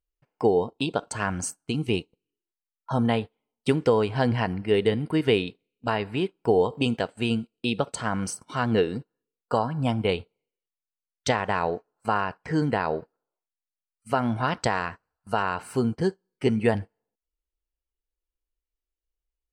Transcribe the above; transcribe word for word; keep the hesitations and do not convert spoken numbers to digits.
của Epoch Times tiếng Việt. Hôm nay, chúng tôi hân hạnh gửi đến quý vị bài viết của biên tập viên Epoch Times Hoa ngữ có nhan đề Trà đạo và thương đạo, văn hóa trà và phương thức kinh doanh.